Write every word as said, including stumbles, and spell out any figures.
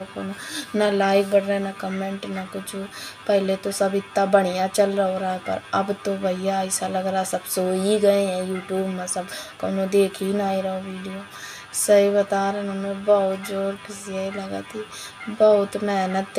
ना लाइक बढ़ रहा है, ना कमेंट, ना कुछ। पहले तो सब इतना बढ़िया चल रहा हो रहा है, पर अब तो भैया ऐसा लग रहा सब सो ही गए हैं यूट्यूब में, सब कोनो देख ही नहीं रहा वीडियो। सही बता रहे हैं, हमें बहुत जोर खुशी लगा थी, बहुत मेहनत